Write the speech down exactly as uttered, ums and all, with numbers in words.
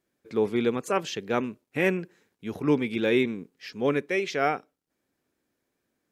להוביל למצב שגם הן יוכלו מגילאים שמונה תשע